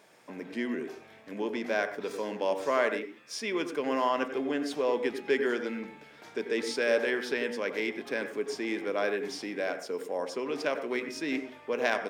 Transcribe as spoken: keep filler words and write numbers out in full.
I'm the Guru, and we'll be back for the Foam Ball Friday. See what's going on. If the wind swell gets bigger than that they said, they were saying it's like eight to ten foot seas, but I didn't see that so far. So we'll just have to wait and see what happens.